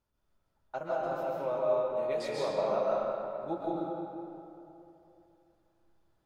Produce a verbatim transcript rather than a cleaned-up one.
Arma trafikoa legezkoa bada, guk